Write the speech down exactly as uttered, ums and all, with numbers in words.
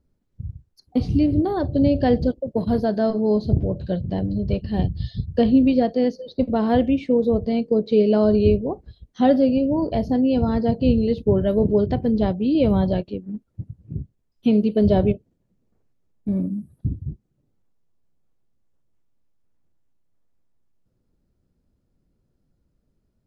इसलिए ना अपने कल्चर को बहुत ज्यादा वो सपोर्ट करता है, मैंने देखा है। कहीं भी जाते हैं, जैसे उसके बाहर भी शोज होते हैं, कोचेला और ये वो, हर जगह वो ऐसा नहीं है वहां जाके इंग्लिश बोल रहा है, वो बोलता पंजाबी ही है वहां जाके भी, हिंदी पंजाबी। हम्म।